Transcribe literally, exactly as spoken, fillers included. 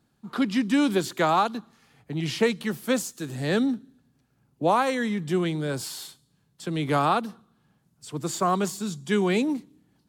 Could you do this, God? And you shake your fist at him. Why are you doing this to me, God? That's what the psalmist is doing.